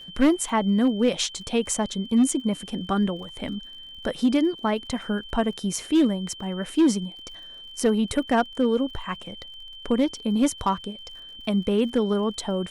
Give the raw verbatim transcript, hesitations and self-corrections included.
The prince had no wish to take such an insignificant bundle with him, but he didn't like to hurt Pataki's feelings by refusing it, so he took up the little packet, put it in his pocket, and bade the little toad